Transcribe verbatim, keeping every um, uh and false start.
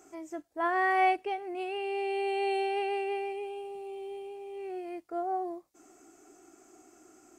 Rise up like an eagle.